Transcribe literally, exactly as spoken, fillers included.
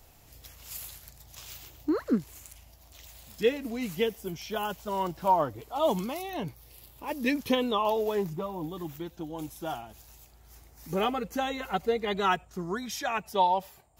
Mm. Did we get some shots on target? Oh man, I do tend to always go a little bit to one side. But I'm going to tell you, I think I got three shots off